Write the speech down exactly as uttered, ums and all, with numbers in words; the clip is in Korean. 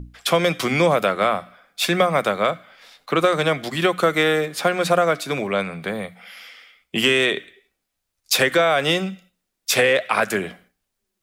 처음엔 분노하다가 실망하다가 그러다가 그냥 무기력하게 삶을 살아갈지도 몰랐는데 이게 제가 아닌 제 아들,